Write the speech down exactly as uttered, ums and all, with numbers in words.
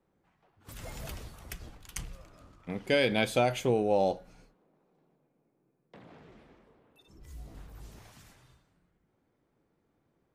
Okay, nice actual wall.